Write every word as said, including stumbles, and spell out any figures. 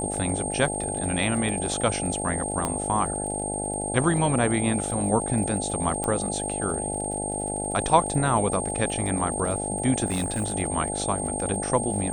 things objected, and an animated discussion sprang up around the fire. Every moment I began to feel more convinced of my present security. I talked now without the catching in my breath, due to the intensity of my excitement that had troubled me at